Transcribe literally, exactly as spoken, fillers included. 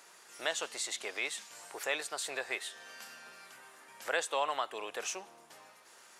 μέσω της συσκευής που θέλεις να συνδεθείς. Βρες το όνομα του ρούτερ σου